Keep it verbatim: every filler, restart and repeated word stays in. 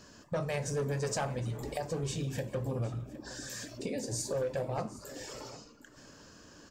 বা ম্যাক্স দেখবেন যে চার মিনিট, এত বেশি ইফেক্টও করবে না। ঠিক আছে, সো এটা বাদ।